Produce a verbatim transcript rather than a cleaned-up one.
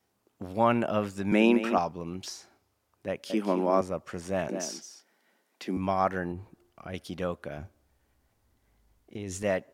one of the main, main problems that Kihon Waza presents to modern Aikidoka is that